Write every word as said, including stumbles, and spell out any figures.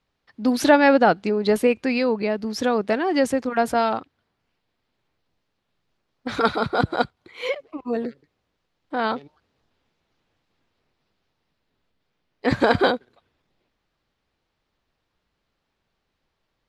दूसरा मैं बताती हूँ, जैसे एक तो ये हो गया, दूसरा होता है ना जैसे थोड़ा सा। बोलो। हाँ।